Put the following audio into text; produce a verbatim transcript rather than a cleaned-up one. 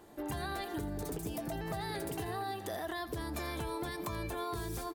Ay, no te entiendo cuenta y de repente yo me encuentro en tu